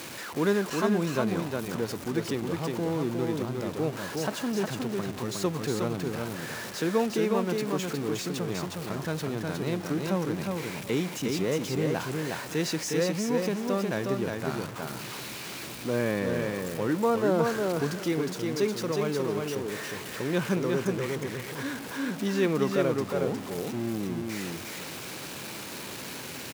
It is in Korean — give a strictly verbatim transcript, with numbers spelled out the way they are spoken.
올해는 다 모인다네요. 모인다네요. 그래서 보드게임도 하고 윷놀이도 한다고 사촌들 단톡방이 벌써부터 열어납니다. 즐거운 게임하면 듣고 싶은 노래 신청해요. 방탄소년단의 불타오르네, 에이티즈의 게릴라, 데이식스의 행복했던 날들이었다. 네, 네. 얼마나, 얼마나 보드게임을 전쟁처럼 하려고 이렇게 격렬한 노래들을 비지엠으로 깔아두고, 깔아두고. 음.